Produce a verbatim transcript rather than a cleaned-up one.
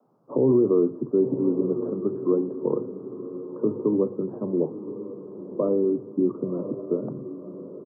Powell River is situated within a temperate rainforest, coastal western hemlock, fire geoclimatic zone.